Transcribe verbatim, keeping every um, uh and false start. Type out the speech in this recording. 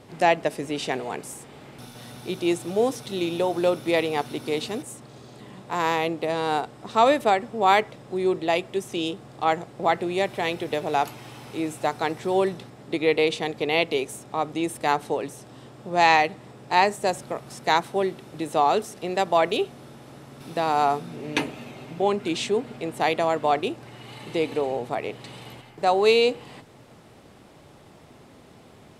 that the physician wants. It is mostly low load bearing applications, and uh, however, what we would like to see or what we are trying to develop is the controlled degradation kinetics of these scaffolds, where as the scaffold dissolves in the body, the um, bone tissue inside our body, they grow over it. The way